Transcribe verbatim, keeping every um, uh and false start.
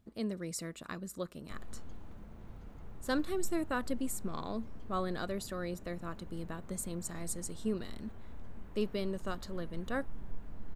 in the research I was looking at. Sometimes they're thought to be small, while in other stories they're thought to be about the same size as a human. They've been thought to live in dark